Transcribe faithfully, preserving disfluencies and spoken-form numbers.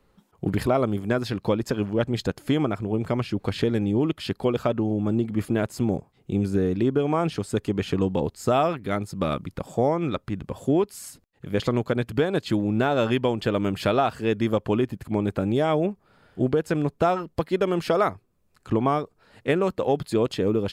ובכלל המבנה הזה של קואליציה רוויית משתתפים, אנחנו רואים כמה שהוא קשה לניהול, כשכל אחד הוא מנהיג בפני עצמו. אם זה ליברמן שעושה כבשלו באוצר, גנץ בביטחון, לפיד בחוץ, ויש לנו כאן את בנט שהוא נער הריבאונד של הממשלה אחרי דיבה פוליטית כמו נתניהו, הוא בעצם נותר פקיד הממשלה. כלומר, אין לו את האופציות שהיו לראשי